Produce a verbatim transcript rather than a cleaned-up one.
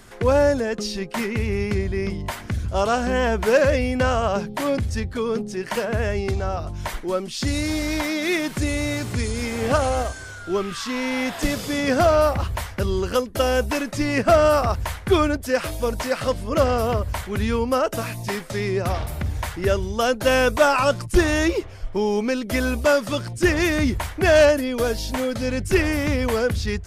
ولا تشكيلي راها باينة كنت كنت خاينة ومشيتي فيها ومشيتي فيها الغلطة درتيها كنت حفرتي حفرة واليوم طحتي فيها يلا دابا عقتي ومن القلب فقتي ناري وشنو درتي ومشيت